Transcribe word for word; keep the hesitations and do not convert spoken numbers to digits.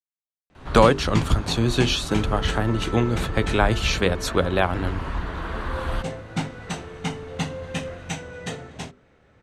Deutsch und Französisch sind wahrscheinlich ungefähr gleich schwer zu erlernen.